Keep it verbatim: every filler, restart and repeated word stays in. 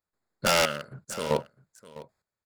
うん、そう。